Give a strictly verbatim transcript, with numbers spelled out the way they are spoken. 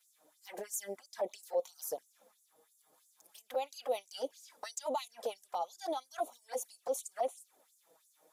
had risen to thirty-four thousand. In twenty twenty, when Joe Biden came to power, the number of homeless people stood at